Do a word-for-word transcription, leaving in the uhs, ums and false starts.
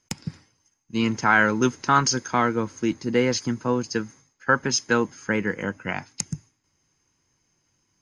The entire Lufthansa cargo fleet today is composed of purpose-built freighter aircraft.